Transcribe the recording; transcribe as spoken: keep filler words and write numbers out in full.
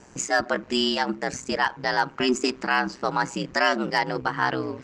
seperti yang tersirat dalam prinsip transformasi Terengganu Baharu.